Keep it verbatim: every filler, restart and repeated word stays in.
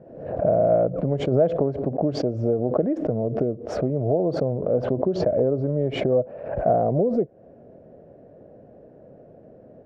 Тому що, знаєш, коли спілкуєшся з вокалістами, от ти своїм голосом спілкуєшся, а я розумію, що музика